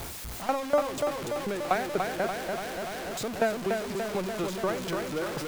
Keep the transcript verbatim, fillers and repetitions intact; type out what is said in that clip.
I don't know. I have to, sometimes we, when there's a stranger there.